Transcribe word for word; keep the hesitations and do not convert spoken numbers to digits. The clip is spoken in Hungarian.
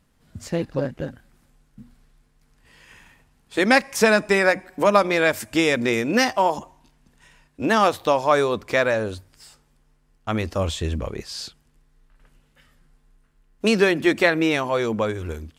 Szép volt. És én meg szeretnélek valamire kérni, ne, a, ne azt a hajót keresd, ami Tarsisba visz. Mi döntjük el, milyen hajóba ülünk.